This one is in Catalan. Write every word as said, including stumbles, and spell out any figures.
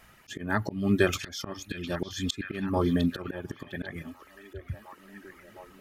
funcionar com un dels ressorts del llavors incipient moviment obrer de Copenhaguen.